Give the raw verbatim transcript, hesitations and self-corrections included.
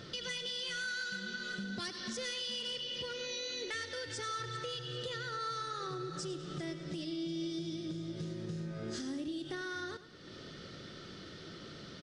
ചിത്തത്തിൽ